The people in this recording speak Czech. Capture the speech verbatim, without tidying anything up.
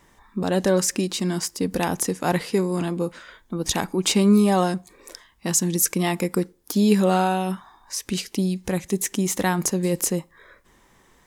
badatelské činnosti, práci v archivu nebo, nebo třeba k učení, ale já jsem vždycky nějak jako tíhla spíš k té praktické stránce věci.